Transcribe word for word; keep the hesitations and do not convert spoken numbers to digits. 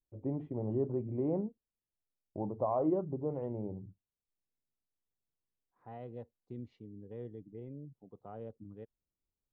بتمشي من غير رجلين وبتعيط بدون عينين. حاجة بتمشي من غير رجلين وبتعيط من غير